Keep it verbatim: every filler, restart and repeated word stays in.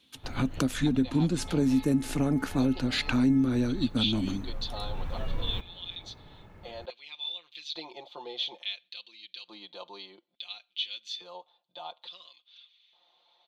hat dafür der Bundespräsident Frank-Walter Steinmeier übernommen. Information at w w w dot judshill dot com.